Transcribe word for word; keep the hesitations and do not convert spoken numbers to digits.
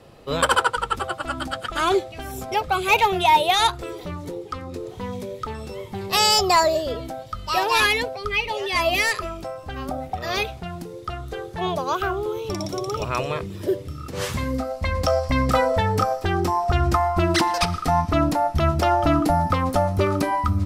Không, lúc con thấy con về á. Ê rồi. Đúng rồi, lúc con thấy con về á. Ê, con bỏ hông ấy, bỏ hông ấy. Bỏ hông á.